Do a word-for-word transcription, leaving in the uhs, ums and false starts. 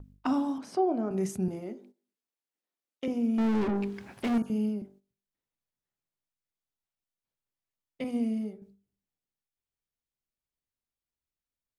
ああ、そうなんですね。ええ、ええ、ええ、